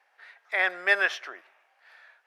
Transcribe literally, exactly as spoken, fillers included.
and ministry.